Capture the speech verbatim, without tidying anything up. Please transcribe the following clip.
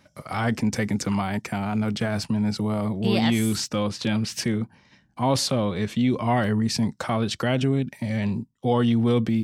I can take into my account. I know Jasmine as well will yes. use those gems too. Also, if you are a recent college graduate and or you will be